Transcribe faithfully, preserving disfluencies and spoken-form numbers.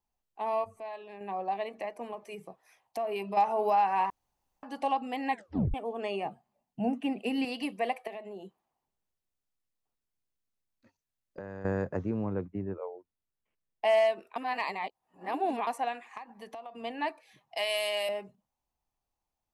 اه فعلا، هو الاغاني بتاعتهم لطيفه. طيب هو حد طلب منك تغني اغنيه، ممكن ايه اللي يجي في بالك تغنيه؟ آه قديم ولا جديد الأول؟ آه، اما انا انا عموما مثلا حد طلب منك آه